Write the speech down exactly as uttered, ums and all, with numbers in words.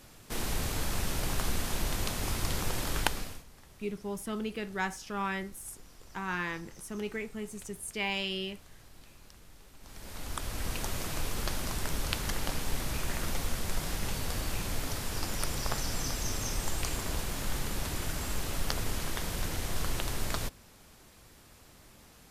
Beautiful. So many good restaurants. Um, so many great places to stay.